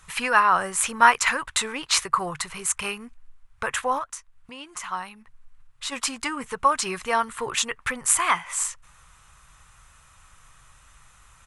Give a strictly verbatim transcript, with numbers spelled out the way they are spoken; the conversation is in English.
few hours he might hope to reach the court of his king, but what, meantime, should he do with the body of the unfortunate princess?